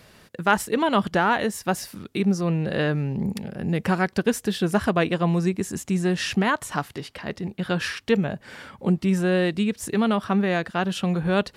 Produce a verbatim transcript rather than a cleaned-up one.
Was immer noch da ist, was eben so ein, ähm, eine charakteristische Sache bei ihrer Musik ist, ist diese Schmerzhaftigkeit in ihrer Stimme. Und diese, die gibt es immer noch, haben wir ja gerade schon gehört,